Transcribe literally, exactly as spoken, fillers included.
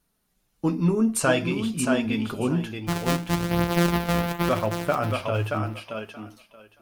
Und nun zeige ich Ihnen den Grund überhaupt veranstalten.